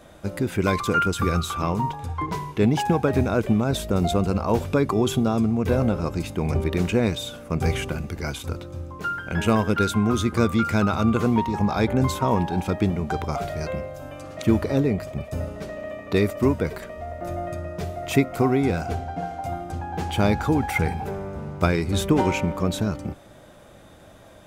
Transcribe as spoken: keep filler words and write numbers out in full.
Vielleicht so etwas wie ein Sound, der nicht nur bei den alten Meistern, sondern auch bei großen Namen modernerer Richtungen wie dem Jazz von Bechstein begeistert. Ein Genre, dessen Musiker wie keine anderen mit ihrem eigenen Sound in Verbindung gebracht werden. Duke Ellington, Dave Brubeck, Chick Corea, John Coltrane bei historischen Konzerten.